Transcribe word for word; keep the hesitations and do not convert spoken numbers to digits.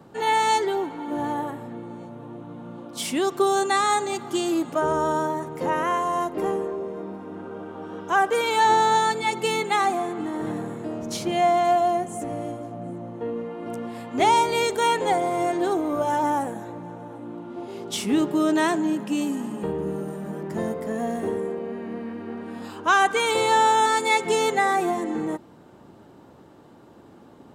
Chukwu